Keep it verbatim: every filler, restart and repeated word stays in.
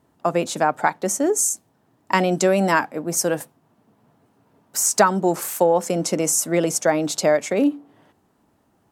of each of our practices. And in doing that, we sort of stumble forth into this really strange territory.